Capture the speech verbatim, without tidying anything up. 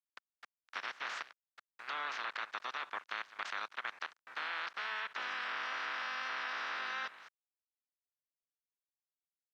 No se la canta toda porque es demasiado tremenda.